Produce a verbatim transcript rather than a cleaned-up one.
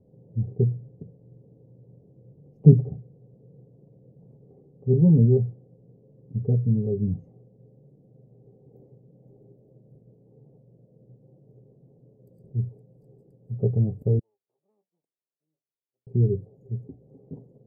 штучка. По-другому ее никак не возьмешь. Вот так она вставляет.